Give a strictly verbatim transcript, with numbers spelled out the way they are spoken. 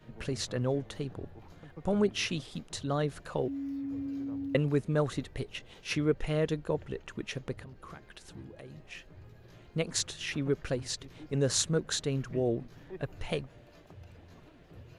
placed an old table, upon which she heaped live coal. Then with melted pitch she repaired a goblet which had become cracked through age. Next she replaced, in the smoke-stained wall, a peg